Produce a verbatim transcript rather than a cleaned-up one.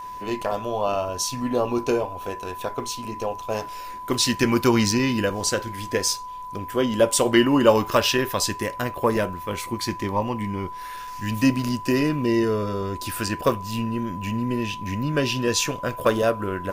Il avait carrément à simuler un moteur en fait, à faire comme s'il était en train, comme s'il était motorisé, il avançait à toute vitesse. Donc tu vois, il absorbait l'eau, il la recrachait, enfin c'était incroyable. Enfin je trouve que c'était vraiment d'une, d'une débilité, mais euh, qui faisait preuve d'une, d'une, d'une imagination incroyable de la